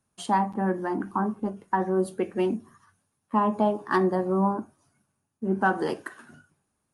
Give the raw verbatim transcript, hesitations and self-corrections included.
shattered when conflict arose between Carthage and the Roman Republic.